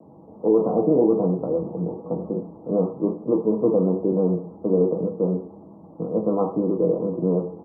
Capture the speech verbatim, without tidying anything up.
overtime. I think overtime is like almost constant. You know, look, look into the maintenance, for the technicians, S M R T to get engineers.